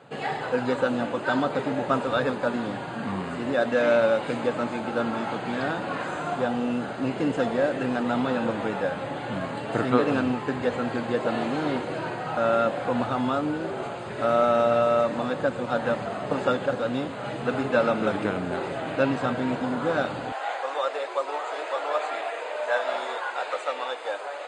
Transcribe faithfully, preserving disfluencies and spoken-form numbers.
Kegiatan yang pertama tapi bukan terakhir kalinya. Hmm. Jadi ada kegiatan-kegiatan berikutnya yang mungkin saja dengan nama yang berbeda. Hmm. Sehingga dengan kegiatan-kegiatan ini uh, pemahaman uh, mereka terhadap persyarikatan ini lebih dalam lagi. Dan di samping itu juga perlu ada evaluasi-evaluasi dari atasan mereka.